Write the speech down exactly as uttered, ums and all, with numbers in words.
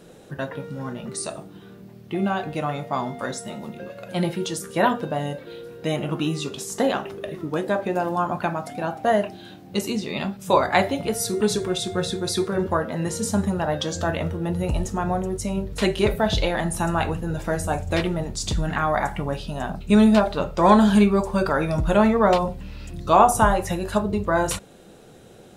productive morning. So do not get on your phone first thing when you wake up. And if you just get out the bed, then it'll be easier to stay out the bed. If you wake up, hear that alarm, okay, I'm about to get out the bed, it's easier, you know? Four, I think it's super, super, super, super, super important, and this is something that I just started implementing into my morning routine, to get fresh air and sunlight within the first like thirty minutes to an hour after waking up. Even if you have to throw on a hoodie real quick or even put on your robe, go outside, take a couple deep breaths,